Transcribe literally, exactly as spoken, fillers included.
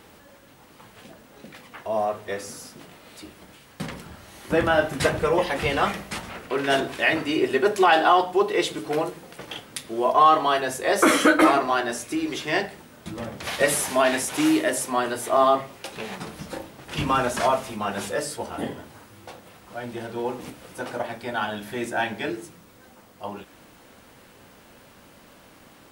ار اس تي. زي ما تتذكروا حكينا قلنا عندي اللي بيطلع الاوتبوت ايش بيكون؟ هو ار ماينس اس ار ماينس تي، مش هيك؟ اس ماينس تي اس ماينس ار تي ماينس ار تي ماينس اس وهكذا. وعندي هدول تذكروا حكينا عن الفيز انجلز او